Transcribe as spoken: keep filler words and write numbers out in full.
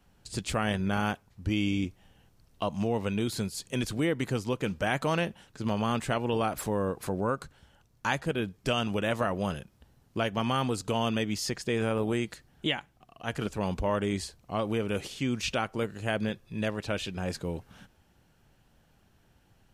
to try and not be a, more of a nuisance. And it's weird because looking back on it, because my mom traveled a lot for, for work, I could have done whatever I wanted. Like, my mom was gone maybe six days out of the week. Yeah. I could have thrown parties. Uh, we have a huge stock liquor cabinet. Never touched it in high school.